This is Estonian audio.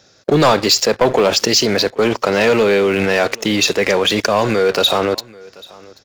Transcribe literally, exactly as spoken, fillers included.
Kunagiste pagulaste esimese põlvkonna elujõuline ja aktiivse tegevuse iga on mööda saanud.